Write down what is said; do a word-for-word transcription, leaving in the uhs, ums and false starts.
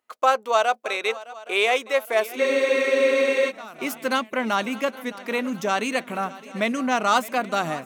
ਦੁਆਰਾ ਪ੍ਰੇਰਿਤ ਏ ਆਈ ਦੇ ਫੈਸਲੇ ਇਸ ਤਰ੍ਹਾਂ ਪ੍ਰਣਾਲੀਗਤ ਵਿਤਕਰੇ ਨੂੰ ਜਾਰੀ ਰੱਖਣਾ ਮੈਨੂੰ ਨਾਰਾਜ਼ ਕਰਦਾ ਹੈ।